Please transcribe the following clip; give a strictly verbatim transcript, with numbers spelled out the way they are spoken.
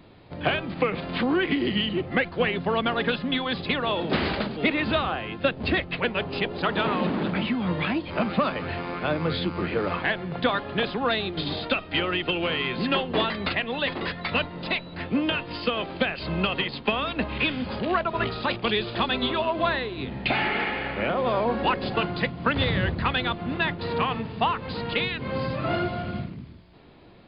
And for free! Make way for America's newest hero. It is I, the Tick, when the chips are down. Are you all right? I'm fine. I'm a superhero. And darkness reigns. Stop your evil ways. No one can lick the Tick. Not so fast, naughty spawn. Incredible excitement is coming your way. Hello. Watch the Tick premiere coming up next on Fox Kids.